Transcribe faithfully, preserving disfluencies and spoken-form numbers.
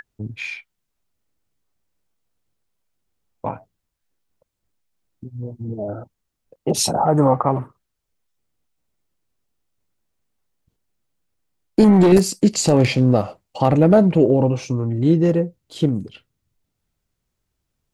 ماشي. طيب. اسأل hadi bakalım. İngiliz İç Savaşı'nda parlamento ordusunun lideri kimdir?